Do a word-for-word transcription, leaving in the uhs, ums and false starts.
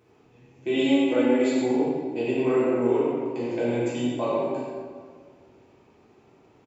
Peiying Primary School, Edinburgh Road and Clementi Public.